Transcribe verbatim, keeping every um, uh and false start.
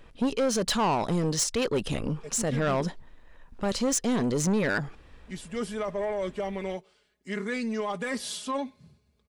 "He is a tall and stately king," said Harold, "but his end is near." Gli studiosi della parola lo chiamano il regno adesso